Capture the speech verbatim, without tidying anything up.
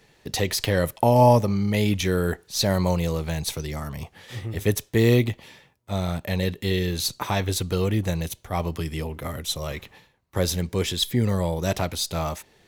It takes care of all the major ceremonial events for the Army. Mm-hmm. If it's big uh, and it is high visibility, then it's probably the Old Guard. So like President Bush's funeral, that type of stuff.